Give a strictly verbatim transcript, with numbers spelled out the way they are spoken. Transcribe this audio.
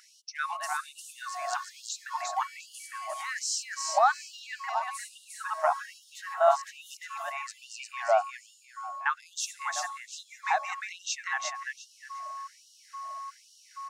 Yes, one community to the property. Love to each of the days we see here. Now the question is, have you made sure that